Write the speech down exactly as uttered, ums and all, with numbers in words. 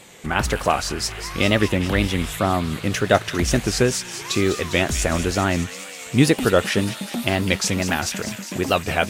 masterclasses in everything ranging from introductory synthesis to advanced sound design, music production, and mixing and mastering. We'd love to have you.